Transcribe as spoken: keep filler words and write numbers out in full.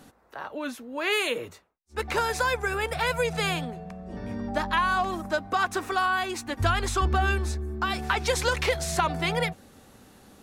That was weird. Because I ruined everything. The owl, the butterflies, the dinosaur bones. I, I just look at something and it